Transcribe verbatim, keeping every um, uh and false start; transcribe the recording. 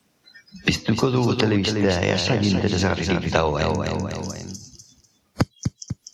Piztuko dugu telebistea, ea saio interesgarririk dagoen.